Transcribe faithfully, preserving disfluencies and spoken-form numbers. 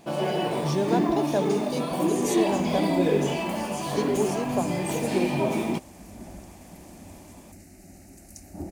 Je m'apprête à voter pour l'excellent amendement déposé par Monsieur Leroy.